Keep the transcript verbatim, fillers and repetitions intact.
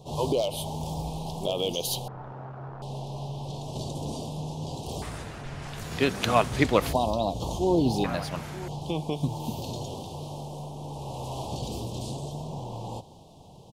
Oh gosh. No, they missed. Good God, people are flying around like crazy in this one.